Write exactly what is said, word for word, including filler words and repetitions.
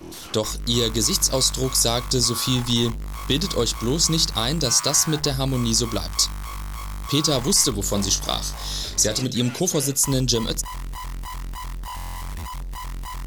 Doch ihr Gesichtsausdruck sagte so viel wie: Bildet euch bloß nicht ein, dass das mit der Harmonie so bleibt. Peter wusste, wovon sie sprach. Sie hatte mit ihrem Co-Vorsitzenden Cem Özdemir